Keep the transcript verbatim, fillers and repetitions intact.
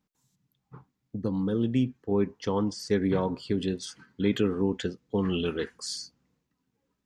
The melody poet John Ceiriog Hughes later wrote his own lyrics.